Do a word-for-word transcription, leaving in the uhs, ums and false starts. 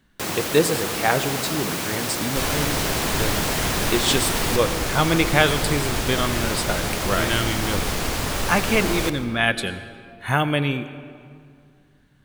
If this is a casualty in the grand scheme of things, then it's just, look. How many casualties have been on the other side? Right. You know what I mean? Really. I can't even imagine how many